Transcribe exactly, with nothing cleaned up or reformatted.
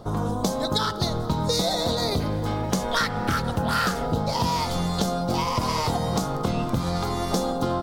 You got me feeling like I can fly. Yeah, yeah.